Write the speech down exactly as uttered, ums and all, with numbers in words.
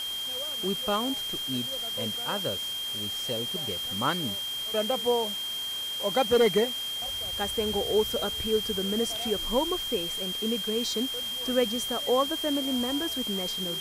We pound to eat, and others we sell to get money. Kasengo also appealed to the Ministry of Home Affairs and Immigration to register all the family members with national